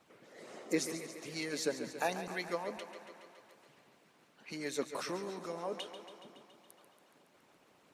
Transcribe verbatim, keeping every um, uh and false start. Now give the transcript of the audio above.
Is he, he is an angry God? He is a cruel God?